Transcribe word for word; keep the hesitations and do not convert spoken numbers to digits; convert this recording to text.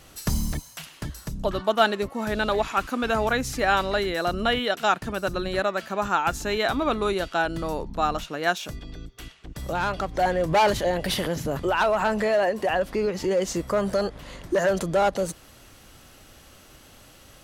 qodobadaan idinku haynana waxaa ka mid ah waraysi aan la yeelannay qaar ka mid a dhallinyarada kabaha caseeya amaba loo yaqaano baalashlayaasha waxaan qabtaan baalash ayaan ka shaqaystaa lacag waxaan ka helaa inta calafkeyga wixii ilaahay konton lixdan toddobaatan